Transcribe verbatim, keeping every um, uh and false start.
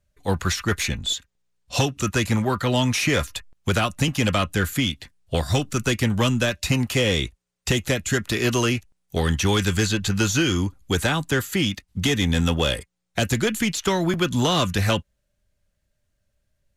or prescriptions. Hope that they can work a long shift without thinking about their feet, or hope that they can run that ten K, take that trip to Italy, or enjoy the visit to the zoo without their feet getting in the way. At the Good Feet store, we would love to help